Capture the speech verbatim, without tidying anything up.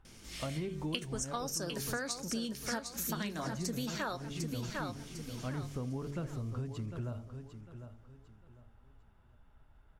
It was also the first League Cup final to be held to be held to be held.